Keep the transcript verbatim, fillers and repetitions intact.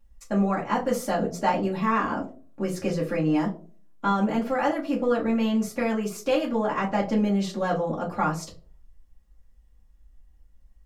the more episodes that you have with schizophrenia. Um, and for other people, it remains fairly stable at that diminished level across